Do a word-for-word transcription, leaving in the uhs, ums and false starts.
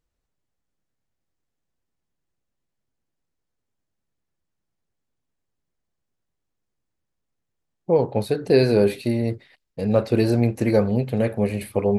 Pô, com certeza, eu acho que a natureza me intriga muito, né? Como a gente falou